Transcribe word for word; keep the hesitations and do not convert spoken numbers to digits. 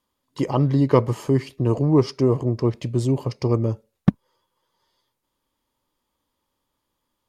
Die Anlieger befürchten eine Ruhestörung durch die Besucherströme.